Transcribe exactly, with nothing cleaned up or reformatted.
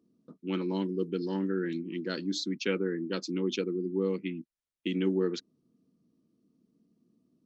went along a little bit longer and, and got used to each other and got to know each other really well, he he knew where it was